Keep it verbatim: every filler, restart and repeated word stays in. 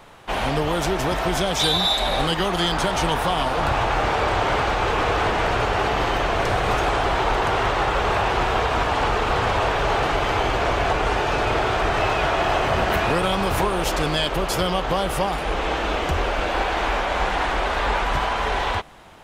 And the Wizards with possession, and they go to the intentional foul. Good on the first, and that puts them up by five.